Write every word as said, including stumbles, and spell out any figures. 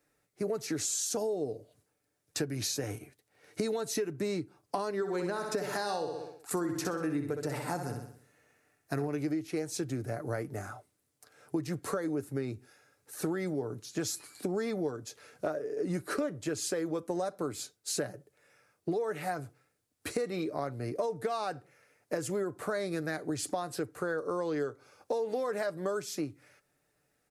He wants your soul to be saved. He wants you to be on your way, not to hell for eternity, but to heaven. And I want to give you a chance to do that right now. Would you pray with me? Three words, just three words. Uh, you could just say what the lepers said. Lord, have pity on me. Oh God, as we were praying in that responsive prayer earlier, oh Lord, have mercy.